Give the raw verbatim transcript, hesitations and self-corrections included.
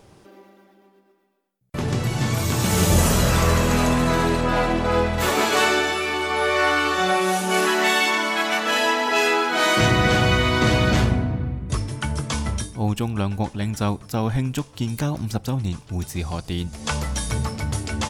澳中兩國領袖就慶祝建交五十週年會致賀電。